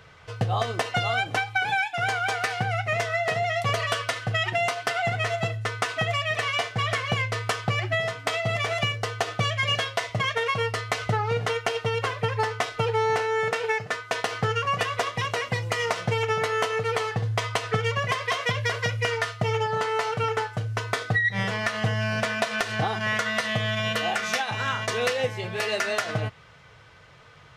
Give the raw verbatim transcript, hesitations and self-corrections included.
Go, go. Böyle böyle böyle.